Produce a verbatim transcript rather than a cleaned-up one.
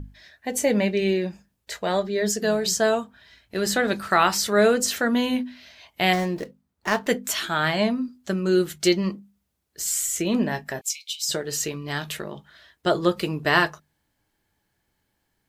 I'd say maybe twelve years ago or so. It was sort of a crossroads for me. And at the time, the move didn't seem that gutsy. It just sort of seemed natural. But looking back,